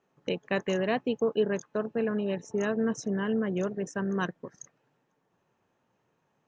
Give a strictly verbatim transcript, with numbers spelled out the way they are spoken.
Catedrático y rector de la Universidad Nacional Mayor de San Marcos.